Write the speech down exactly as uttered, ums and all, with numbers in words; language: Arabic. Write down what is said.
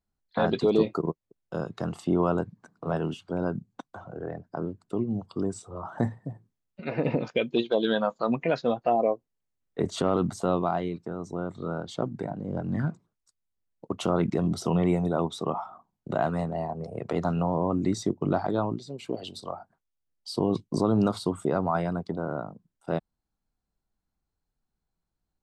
آه، على تيك بتقول ايه؟ توك ب- آه، كان في ولد، مالوش بلد، يعني حبيبته المخلصة. ما خدتش بالي منها فممكن عشان هتعرف. اتشهرت بسبب عيل كده صغير، آه، شاب يعني يغنيها، واتشهرت جنب، بس الأغنية دي جميلة أوي بصراحة بأمانة يعني. بعيد عن إن هو هو الليسي وكل حاجة، هو الليسي مش وحش بصراحة، بس هو ظالم نفسه في فئة معينة كده.